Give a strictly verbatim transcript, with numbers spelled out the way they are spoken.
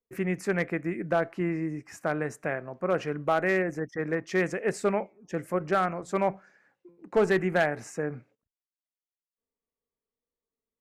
definizione che ti dà chi sta all'esterno, però c'è il barese, c'è il leccese e sono, c'è il foggiano, sono cose diverse.